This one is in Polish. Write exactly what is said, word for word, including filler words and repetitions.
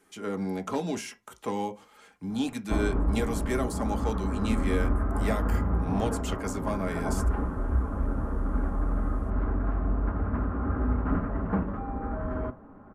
Komuś, kto nigdy nie rozbierał samochodu i nie wie, jak moc przekazywana jest